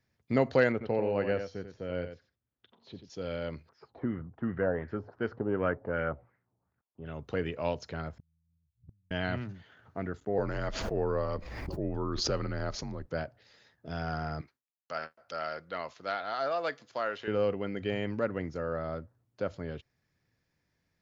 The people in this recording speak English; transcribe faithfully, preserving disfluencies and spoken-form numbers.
No play on the total. I guess it's uh, it's uh, two two variants. This this could be like uh, you know, play the alts kind of half mm. under four and a half or uh, over seven and a half, something like that. Um, but uh, no, for that, I, I like the Flyers here though to win the game. Red Wings are uh, definitely a